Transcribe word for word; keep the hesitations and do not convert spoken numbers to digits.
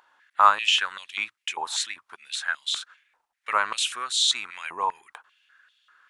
I shall not eat or sleep in this house, but I must first see my road.